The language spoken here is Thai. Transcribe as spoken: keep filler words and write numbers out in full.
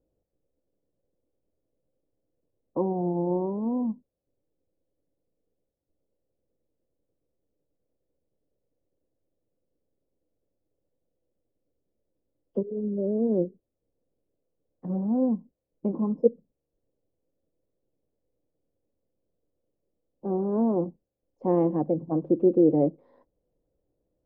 โอ้อืมอ๋อเป็นความคิดอ๋อใช่ค่ะเป็นความคิดที่ดีเลย